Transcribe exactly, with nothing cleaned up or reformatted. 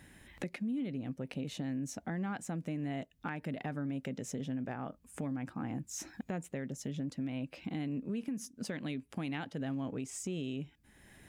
The community implications are not something that I could ever make a decision about for my clients. That's their decision to make. And we can certainly point out to them what we see.